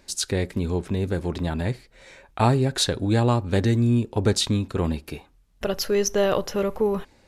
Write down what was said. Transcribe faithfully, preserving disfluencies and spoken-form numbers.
městské knihovny ve Vodňanech a jak se ujala vedení obecní kroniky. Pracuji zde od roku